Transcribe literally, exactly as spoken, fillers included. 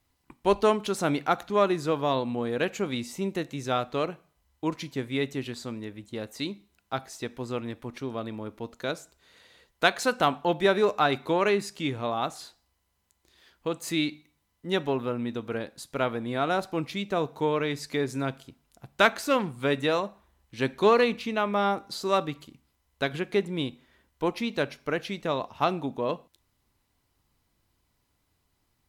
Po tom, čo sa mi aktualizoval môj rečový syntetizátor, určite viete, že som nevidiaci, ak ste pozorne počúvali môj podcast, tak sa tam objavil aj kórejský hlas, hoci nebol veľmi dobre spravený, ale aspoň čítal kórejské znaky. A tak som vedel, že kórejčina má slabiky. Takže keď mi počítač prečítal Hangugo,